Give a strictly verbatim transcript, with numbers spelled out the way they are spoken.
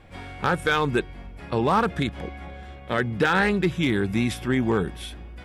I found that a lot of people are dying to hear these three words: